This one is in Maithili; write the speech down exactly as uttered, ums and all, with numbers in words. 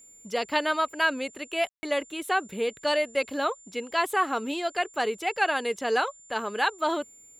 जखन हम अपना मित्रकेँ ओहि लड़कीसँ भेँट करैत देखलहुँ जिनकासँ हमहि ओकर परिचय करौने छलहुँ तऽ हमरा बहुत